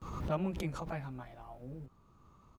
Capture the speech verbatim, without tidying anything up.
แล้วมึงกินเข้าไปทำไมเรา